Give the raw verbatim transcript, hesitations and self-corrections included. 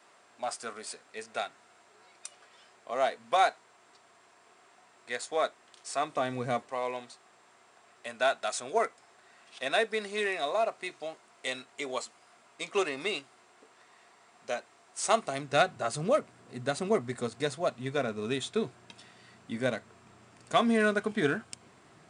master reset. It's done. Alright, but guess what? Sometimes we have problems and that doesn't work. And I've been hearing a lot of people, and it was including me, that sometimes that doesn't work. It doesn't work because guess what? You gotta do this too. You gotta come here on the computer